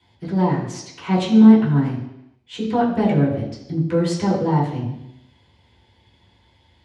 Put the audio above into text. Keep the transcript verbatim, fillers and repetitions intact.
At last, catching my eye, she thought better of it and burst out laughing.